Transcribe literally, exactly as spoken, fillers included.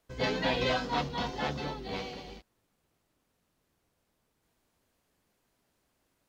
C'est le meilleur moment de la journée.